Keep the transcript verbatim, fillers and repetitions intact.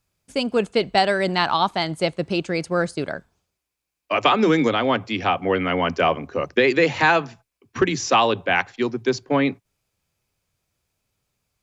think would fit better in that offense if the Patriots were a suitor? If I'm New England, I want D-Hop more than I want Dalvin Cook. They they have a pretty solid backfield at this point.